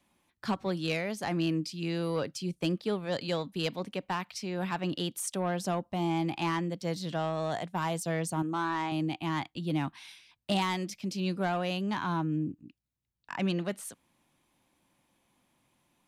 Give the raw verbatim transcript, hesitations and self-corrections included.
couple years? I mean, do you do you think you'll re- you'll be able to get back to having eight stores open and the digital advisors online, and you know, and continue growing? Um, I mean, what's